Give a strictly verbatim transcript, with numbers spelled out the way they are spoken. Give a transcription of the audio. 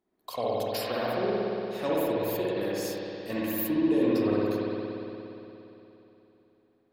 called Travel, Health and Fitness, and Food and Drink.